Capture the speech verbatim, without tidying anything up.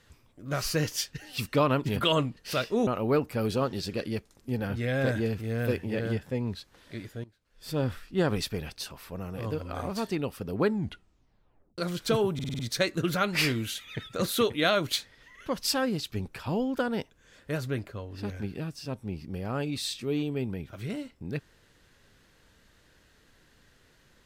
That's it. You've gone, haven't you? You've gone. It's like, ooh. You're out of Wilco's, aren't you, to get your, you know, yeah, get your, yeah, th- yeah. Get your things. Get your things. So, yeah, but it's been a tough one, hasn't it? Oh, I've had enough of the wind. I've told you, you take those Andrews. They'll sort you out. But I tell you, it's been cold, hasn't it? It has been cold, it's yeah. Had me, it's had me, my eyes streaming me. Have you? No.